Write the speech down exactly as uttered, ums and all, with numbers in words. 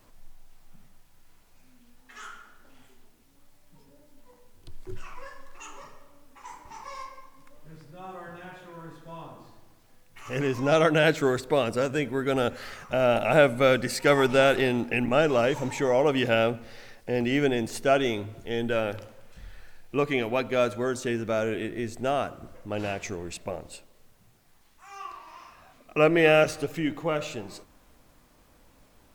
And it's not our natural response. I think we're going to, uh, I have uh, discovered that in, in my life. I'm sure all of you have. And even in studying and uh, looking at what God's Word says about it, it is not my natural response. Let me ask a few questions.